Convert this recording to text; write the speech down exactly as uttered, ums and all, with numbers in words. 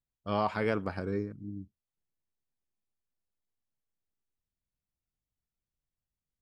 اه، حاجة البحرية. مم.